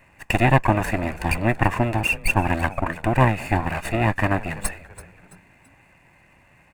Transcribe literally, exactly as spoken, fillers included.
adquiriera conocimientos muy profundos sobre la cultura y geografía canadiense.